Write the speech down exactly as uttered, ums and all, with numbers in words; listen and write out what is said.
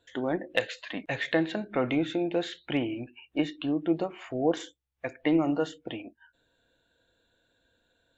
two and x three. Extension producing the spring is due to the force acting on the spring.